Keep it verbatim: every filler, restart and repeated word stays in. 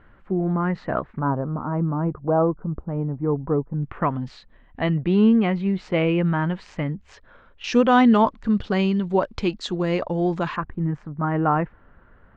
Fool myself, madam, I might well complain of your broken promise, and being, as you say, a man of sense, should I not complain of what takes away all the happiness of my life?